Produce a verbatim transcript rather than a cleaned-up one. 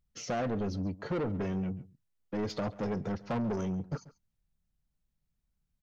excited as we could have been based off the, their fumbling.